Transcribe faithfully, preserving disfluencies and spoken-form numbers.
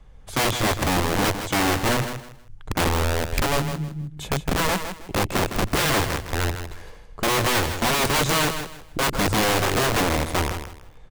사실 그 원칙적인 그런 표현, 체포 이렇게 구별해야 돼요. 그래서 저는 사실 이 가사를 읽으면서